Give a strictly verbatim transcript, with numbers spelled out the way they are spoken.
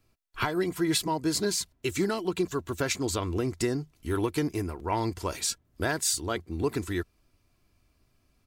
Hiring for your small business? If you're not looking for professionals on LinkedIn, you're looking in the wrong place. That's like looking for your